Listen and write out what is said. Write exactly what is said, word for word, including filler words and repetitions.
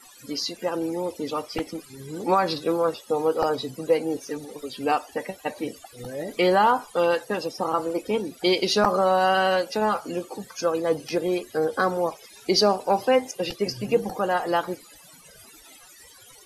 il est super mignon, t'es gentil et tout. Mmh. Moi, je, moi, j'étais en mode, oh, j'ai tout gagné, c'est bon, je suis là, t'as capé. Ouais. Et là, euh, tu vois, je sors avec elle, et genre, euh, tu vois, le couple, genre, il a duré euh, un mois. Et genre, en fait, je vais t'expliquer pourquoi la, la